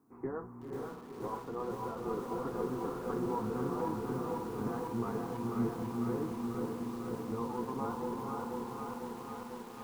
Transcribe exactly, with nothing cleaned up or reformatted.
Here, here, you also notice that the four edges are pretty well minimized to maximize no overlap.